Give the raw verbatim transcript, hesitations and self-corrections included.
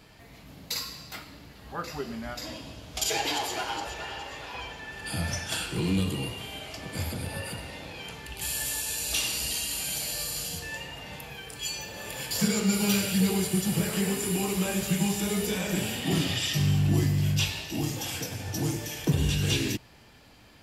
Work with me now. Uh, roll another one. Sit up, never left, you know it's put you back in with some automatics, we gon' set them to heaven. Wait, wait, wait, wait.